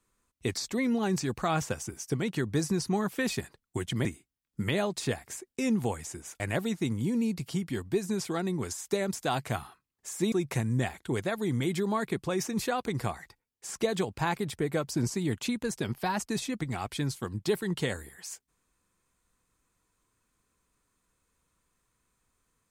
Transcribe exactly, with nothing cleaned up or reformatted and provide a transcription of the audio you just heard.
It streamlines your processes to make your business more efficient, which may mail checks, invoices, and everything you need to keep your business running with Stamps dot com. Seamlessly connect with every major marketplace and shopping cart. Schedule package pickups and see your cheapest and fastest shipping options from different carriers.